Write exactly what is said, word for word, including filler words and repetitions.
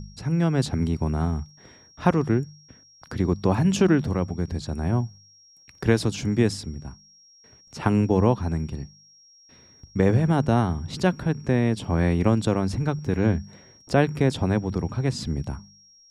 상념에 잠기거나 하루를 그리고 또 한 주를 돌아보게 되잖아요. 그래서 준비했습니다. 장 보러 가는 길. 매 회마다 시작할 때 저의 이런저런 생각들을 짧게 전해보도록 하겠습니다.